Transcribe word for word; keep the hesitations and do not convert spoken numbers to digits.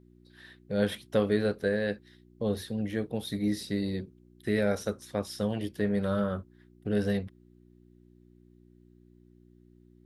Eu acho que talvez até, pô, se um dia eu conseguisse ter a satisfação de terminar, por exemplo,